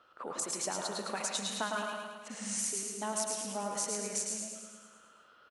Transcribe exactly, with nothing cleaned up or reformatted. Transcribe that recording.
Of course it is out of the question, Fanny. For heaven's sake, now speaking rather seriously.